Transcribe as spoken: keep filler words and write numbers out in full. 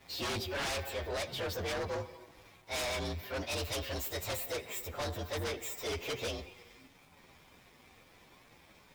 huge variety of lectures available, um, from anything from statistics to quantum physics to cooking.